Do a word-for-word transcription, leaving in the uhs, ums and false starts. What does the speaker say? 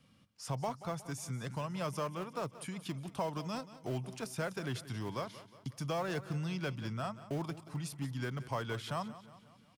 Sabah gazetesinin ekonomi yazarları da TÜİK'in bu tavrını oldukça sert eleştiriyorlar. İktidara yakınlığıyla bilinen, oradaki kulis bilgilerini paylaşan